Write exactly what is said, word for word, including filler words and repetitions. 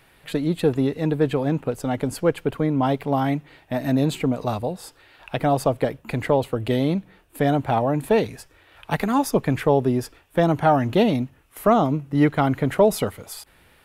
Actually, each of the individual inputs, and I can switch between mic, line, and, and instrument levels. I can also have got controls for gain, phantom power, and phase. I can also control these phantom power and gain from the Yukon control surface.